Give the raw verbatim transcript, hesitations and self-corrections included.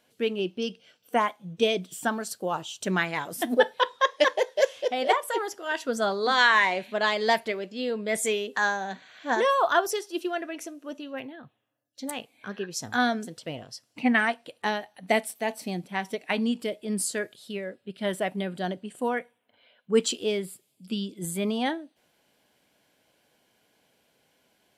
bring a big, fat, dead summer squash to my house. Hey, that summer squash was alive, but I left it with you, Missy. Uh, huh. No, I was just, if you want to bring some with you right now, tonight, I'll give you some, um, some tomatoes. Can I, uh, that's, that's fantastic. I need to insert here because I've never done it before, which is the zinnia.